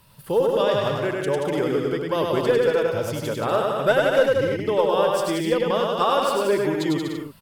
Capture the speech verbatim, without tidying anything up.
Four by hundred ચોકડી ઓલિમ્પિકમાં વિજય તરફ ધસી જતા અમેરિકન ગીતનો અવાજ સ્ટેડિયમમાં તાર સ્વરે ગૂંજી ઉઠ્યો.